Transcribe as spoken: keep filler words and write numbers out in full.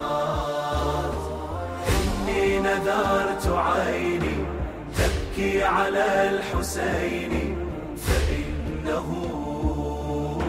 إني نذرت عيني تبكي على الحسين فإنه